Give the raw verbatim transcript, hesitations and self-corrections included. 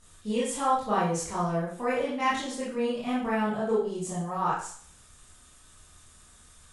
He is helped by his color, for it matches the green and brown of the weeds and rocks.